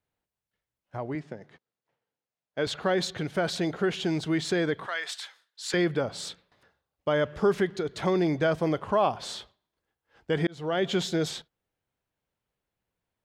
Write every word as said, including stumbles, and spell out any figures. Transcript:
how we think. As Christ-confessing Christians, we say that Christ saved us by a perfect atoning death on the cross, that his righteousness